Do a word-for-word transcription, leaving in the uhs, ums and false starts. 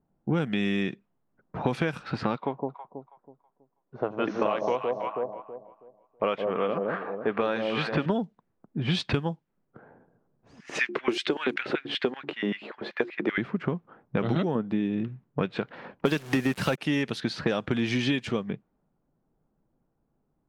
Ouais, mais refaire, ça sert à quoi? Ça fait Ça sert à ça. quoi? Voilà, tu vois, voilà. Et ben justement, justement, c'est pour justement les personnes justement qui, qui considèrent qu'il y a des waifus, tu vois. Il y a Mhm. beaucoup hein, des, on va dire, pas dire des détraqués parce que ce serait un peu les juger, tu vois, mais